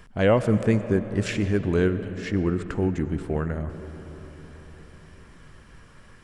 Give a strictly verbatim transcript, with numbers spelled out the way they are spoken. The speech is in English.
I often think that if she had lived, she would have told you before now.